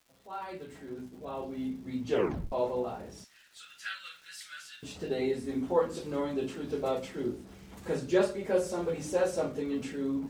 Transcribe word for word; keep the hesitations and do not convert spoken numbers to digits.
apply the truth while we reject all the lies. So the title of this message today is The Importance of Knowing the Truth About Truth. Because just because somebody says something in true